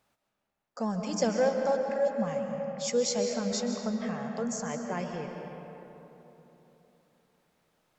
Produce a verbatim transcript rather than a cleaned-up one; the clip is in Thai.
ก่อนที่จะเริ่มต้นเรื่องใหม่ช่วยใช้ฟังก์ชันค้นหาต้นสายปลายเหตุ